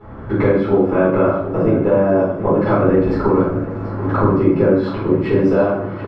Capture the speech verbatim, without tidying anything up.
The Ghost Warfare, but I think they're on the cover they just call it Call of Duty Ghost, which is uh,